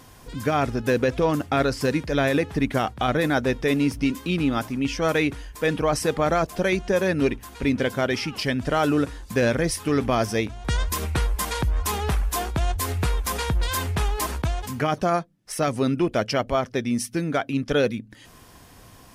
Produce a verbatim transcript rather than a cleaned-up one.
Gard de beton a răsărit la Electrica, arena de tenis din inima Timișoarei, pentru a separa trei terenuri, printre care și centralul, de restul bazei. Gata, s-a vândut acea parte din stânga intrării.